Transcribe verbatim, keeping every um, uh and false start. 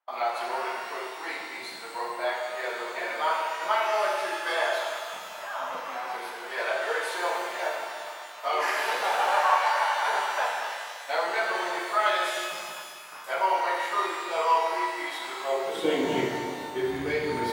I'm not in order to put three pieces of rope back together again. Am I, am I going too fast? Yeah, that's very seldom, yeah. Um, now remember, when you try this at home, make sure you got all three pieces of rope the same length. If you make a mistake,